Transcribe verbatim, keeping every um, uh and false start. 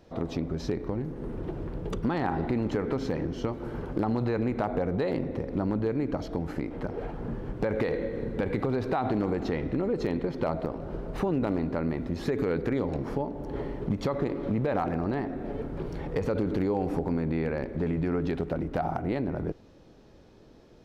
quattro cinque secoli, ma è anche in un certo senso la modernità perdente, la modernità sconfitta. Perché? Perché cos'è stato il Novecento? Il Novecento è stato fondamentalmente il secolo del trionfo di ciò che liberale non è. È stato il trionfo, come dire, delle ideologie totalitarie nella